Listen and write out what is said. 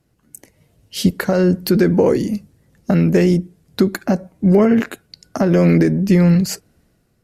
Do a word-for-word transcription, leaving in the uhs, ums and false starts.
He called to the boy, and they took a walk along the dunes.